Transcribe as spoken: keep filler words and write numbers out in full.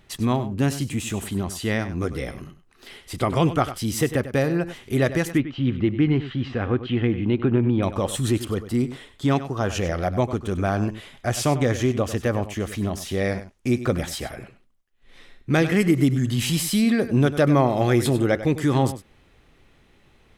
d'institutions financières modernes. C'est en grande partie cet appel et la perspective des bénéfices à retirer d'une économie encore sous-exploitée qui encouragèrent la Banque ottomane à s'engager dans cette aventure financière et commerciale. Malgré des débuts difficiles, notamment en raison de la concurrence